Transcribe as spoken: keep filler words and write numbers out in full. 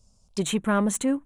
Did she promise to?